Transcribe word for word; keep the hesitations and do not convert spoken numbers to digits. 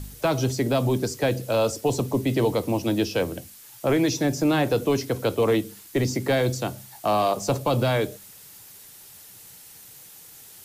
также всегда будет искать э, способ купить его как можно дешевле. Рыночная цена – это точка, в которой пересекаются, э, совпадают